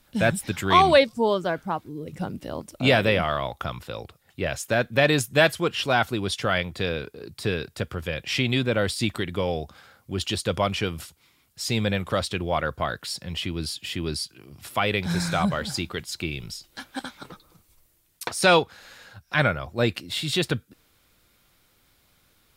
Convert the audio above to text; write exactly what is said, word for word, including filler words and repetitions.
That's the dream. All wave pools are probably cum filled. Yeah, they are all cum filled. Yes, that that is that's what Schlafly was trying to to to prevent. She knew that our secret goal was just a bunch of semen encrusted water parks, and she was she was fighting to stop our secret schemes. So, I don't know. Like, she's just a